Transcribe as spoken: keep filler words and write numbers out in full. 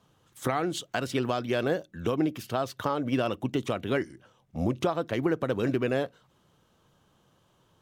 France அரசியல்வாதியான Dominic Strauss Khan மீதான குற்றச்சாட்டுகள் முற்றாக கைவிடப்பட வேண்டும் என